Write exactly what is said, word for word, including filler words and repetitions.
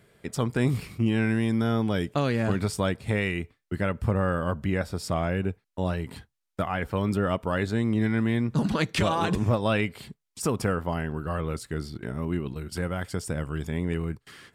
something, you know what I mean though? Like, oh yeah, we're just like, hey, we got to put our, our B S aside. Like the iPhones are uprising, you know what I mean? Oh my God. But, but like still terrifying regardless, because you know we would lose. They have access to everything. They would